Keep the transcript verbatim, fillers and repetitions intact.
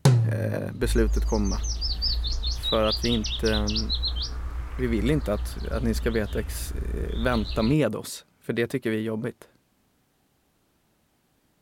eh, beslutet komma. För att vi inte, vi vill inte att, att ni ska veta ex, vänta med oss. För det tycker vi är jobbigt.